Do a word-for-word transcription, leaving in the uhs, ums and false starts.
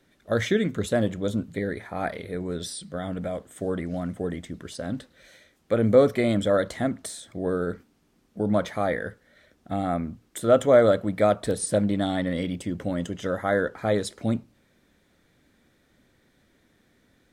Our shooting percentage wasn't very high. It was around about forty-one, forty-two percent. But in both games, our attempts were were much higher. Um, so that's why like we got to seventy-nine and eighty-two points, which are our higher highest point